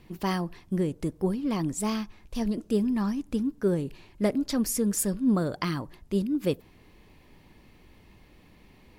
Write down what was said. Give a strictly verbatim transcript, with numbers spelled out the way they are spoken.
vào người từ cuối làng ra, theo những tiếng nói tiếng cười lẫn trong sương sớm mờ ảo tiến về.